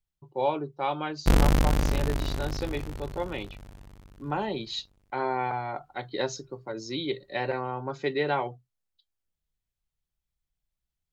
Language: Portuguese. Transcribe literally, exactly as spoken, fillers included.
polo e tal, mas uma partezinha da distância mesmo totalmente. Mas a, a que- essa que eu fazia era uma federal.